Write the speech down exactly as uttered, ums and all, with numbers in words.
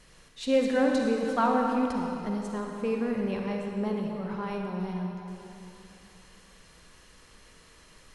She has grown to be the flower of Utah and has found favor in the eyes of many who are high in the land.